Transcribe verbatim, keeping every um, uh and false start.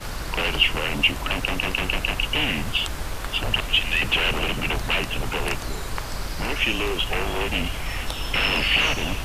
Greatest range of speeds. Sometimes you need to add a little bit of weight to the belly. Or if you lose already belly flooding,